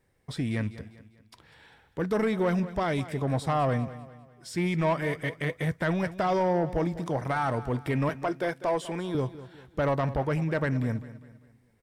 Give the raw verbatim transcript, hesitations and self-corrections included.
siguiente. Puerto Rico es un país que, como saben, sí, no, eh, eh, está en un estado político raro, porque no es parte de Estados Unidos, pero tampoco es independiente.